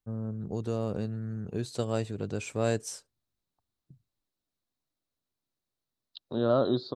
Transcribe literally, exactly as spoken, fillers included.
Ähm, oder in Österreich oder der Schweiz. Ja, Österreich.